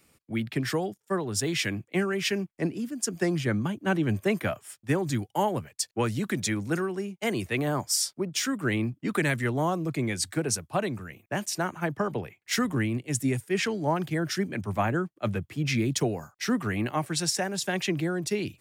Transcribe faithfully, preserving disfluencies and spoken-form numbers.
Weed control, fertilization, aeration, and even some things you might not even think of. They'll do all of it, while you can do literally anything else. With TruGreen, you can have your lawn looking as good as a putting green. That's not hyperbole. TruGreen is the official lawn care treatment provider of the P G A Tour. TruGreen offers a satisfaction guarantee,